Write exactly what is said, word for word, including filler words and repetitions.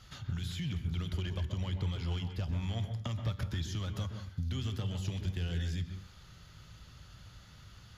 Le sud de notre département étant majoritairement impacté. Ce matin, deux interventions ont été réalisées